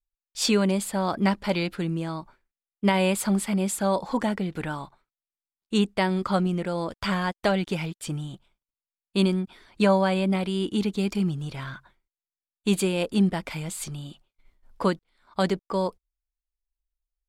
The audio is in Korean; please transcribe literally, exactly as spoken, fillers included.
시온에서 나팔을 불며 나의 성산에서 호각을 불어 이 땅 거민으로 다 떨게 할지니 이는 여호와의 날이 이르게 됨이니라. 이제 임박하였으니 곧 어둡고